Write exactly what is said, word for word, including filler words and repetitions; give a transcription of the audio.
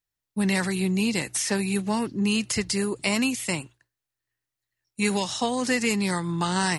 whenever you need it. So you won't need to do anything. You will hold it in your mind.